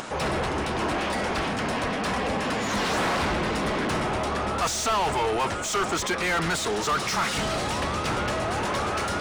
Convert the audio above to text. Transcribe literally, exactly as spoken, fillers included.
A salvo of surface-to-air missiles are tracking them.